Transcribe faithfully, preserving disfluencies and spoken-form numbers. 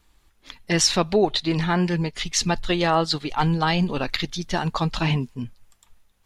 Es verbot den Handel mit Kriegsmaterial sowie Anleihen oder Kredite an Kontrahenten.